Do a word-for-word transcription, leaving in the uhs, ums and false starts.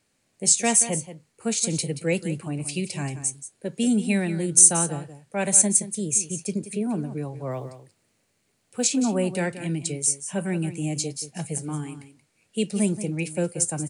The stress had pushed him to the breaking point a few times, but being here in Lude's saga brought a sense of peace he didn't feel in the real world. Pushing away dark images hovering at the edges of his mind, he blinked and refocused on the